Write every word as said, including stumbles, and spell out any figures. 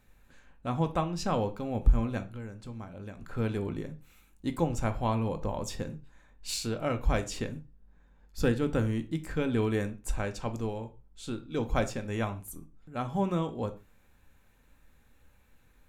然后当下我跟我朋友两个人就买了两颗榴莲，一共才花了我多少钱？十二块钱，所以就等于一颗榴莲才差不多是六块钱的样子。然后呢，我